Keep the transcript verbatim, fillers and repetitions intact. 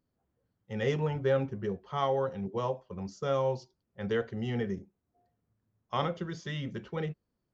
enabling them to build power and wealth for themselves and their community. Honored to receive the twenty